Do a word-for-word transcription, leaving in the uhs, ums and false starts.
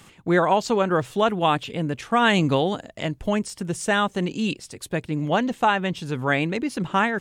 We are also under a flood watch in the Triangle and points to the south and east, expecting one to five inches of rain, maybe some higher